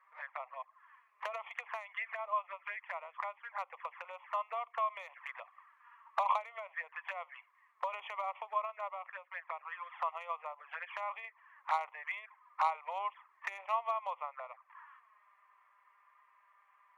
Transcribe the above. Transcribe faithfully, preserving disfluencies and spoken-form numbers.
مهمانها. ترافیک سنگین در آزادراه کرج قزوین حد فاصله استاندارد تا مهدیلا. آخرین وضعیت جوی: بارش برف و باران در برخی از محورهای استانهای آذربایجان شرقی، اردبیل، البرز، تهران و مازندران.